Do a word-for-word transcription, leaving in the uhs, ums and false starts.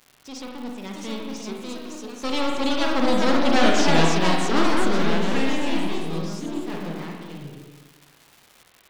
植物が生育し、それを鳥がこの雑木林がしがします。